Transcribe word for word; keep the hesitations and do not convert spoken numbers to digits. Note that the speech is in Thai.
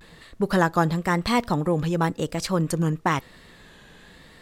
บุคลากรทางการแพทย์ของโรงพยาบาลเอกชนจำนวนแปด